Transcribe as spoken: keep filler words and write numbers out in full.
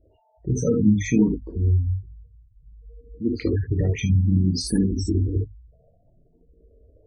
It's like you should look at the production and use fantasy.